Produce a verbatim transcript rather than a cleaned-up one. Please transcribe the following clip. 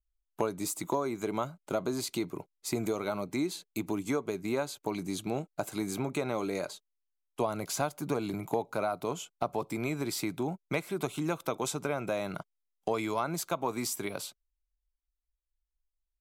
Πολιτιστικό Ίδρυμα Τραπέζης Κύπρου. Συνδιοργανωτής Υπουργείο Παιδείας, Πολιτισμού, Αθλητισμού και Νεολαίας. Το ανεξάρτητο ελληνικό κράτος από την ίδρυσή του μέχρι το χίλια οκτακόσια τριάντα ένα. Ο Ιωάννης Καποδίστριας.